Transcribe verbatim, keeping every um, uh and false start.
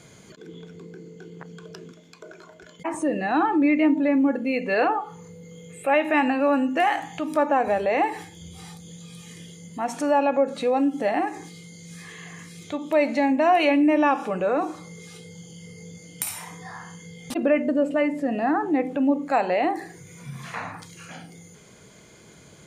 ಗ್ಯಾಸನ್ನ medium flame ಹಿಡ್ದಿದ್ದು fry ಪ್ಯಾನ್ಗೆ ಒಂತೆ ತುಪ್ಪ ತಗಲೆ ಮಸ್ತ್ ದಾಲ ಬಡ್ಚಿ ಒಂತೆ ತುಪ್ಪ ಇಜ್ಜಂಡ ಎಣ್ಣೆಲ್ಲ ಹಾಕೊಂಡು ಬ್ರೆಡ್ದ ಸ್ಲೈಸನ್ನ ನೆಟ್ಟು ಮುರ್ಕಾಲೆ